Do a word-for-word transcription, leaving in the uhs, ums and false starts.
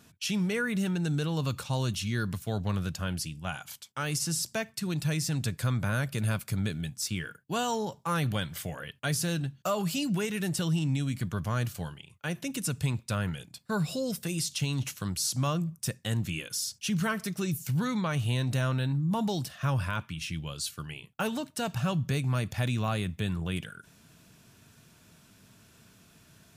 She married him in the middle of a college year before one of the times he left. I suspect to entice him to come back and have commitments here. Well, I went for it. I said, oh, he waited until he knew he could provide for me. I think it's a pink diamond. Her whole face changed from smug to envious. She practically threw my hand down and mumbled how happy she was for me. I looked up how big my petty lie had been later.